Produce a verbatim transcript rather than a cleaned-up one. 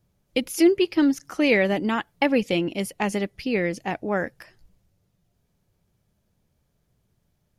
It soon becomes clear that not everything is as it appears at work.